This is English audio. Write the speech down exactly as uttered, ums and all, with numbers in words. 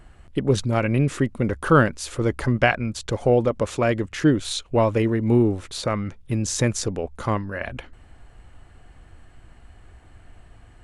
It was not an infrequent occurrence for the combatants to hold up a flag of truce while they removed some insensible comrade.